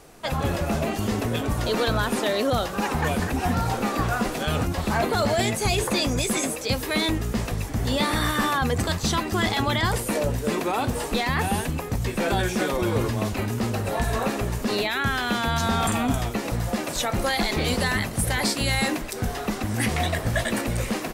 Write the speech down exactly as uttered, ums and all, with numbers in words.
It wouldn't last very long. But we're tasting. This is different. Yum! It's got chocolate and what else? Nougat. Yes. Yum! Chocolate and nougat and pistachio.